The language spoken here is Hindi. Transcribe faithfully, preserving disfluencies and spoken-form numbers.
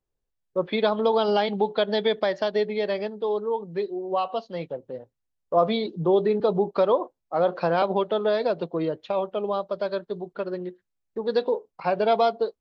तो फिर हम लोग ऑनलाइन बुक करने पे पैसा दे दिए रहेंगे ना, तो वो लोग दे- वापस नहीं करते हैं। तो अभी दो दिन का बुक करो। अगर खराब होटल रहेगा तो कोई अच्छा होटल वहां पता करके बुक कर देंगे, क्योंकि देखो हैदराबाद